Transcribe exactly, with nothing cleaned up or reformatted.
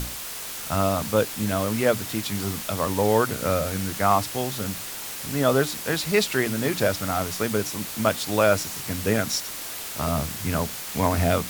Uh, but, you know, you have the teachings of, of our Lord uh, in the Gospels. And, you know, there's there's history in the New Testament, obviously, but it's much less. It's condensed. Uh, you know, we only have